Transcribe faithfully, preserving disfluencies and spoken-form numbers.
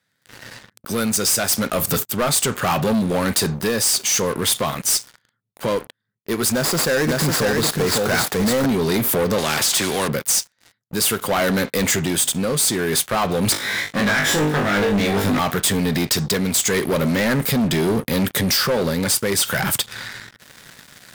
Glenn's assessment of the thruster problem warranted this short response. Quote, "It was necessary to control the spacecraft manually for the last two orbits. This requirement introduced no serious problems and actually provided me with an opportunity to demonstrate what a man can do in controlling a spacecraft.